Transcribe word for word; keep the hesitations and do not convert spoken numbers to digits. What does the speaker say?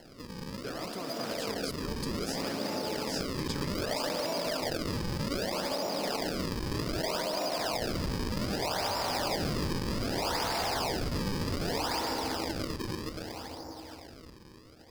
Their outdoor furniture is built to withstand winds, featuring